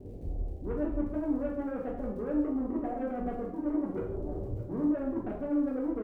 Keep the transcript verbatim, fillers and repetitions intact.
இதற்குத்தான் விவசாய சட்டம் வேண்டும் என்று பாரதிய ஜனதா கட்சி விரும்புகிறது. நீங்கள் வந்து சட்டங்களையும்